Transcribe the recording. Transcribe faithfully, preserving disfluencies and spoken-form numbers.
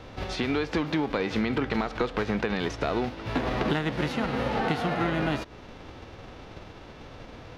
siendo este último padecimiento el que más casos presenta en el estado. La depresión es un problema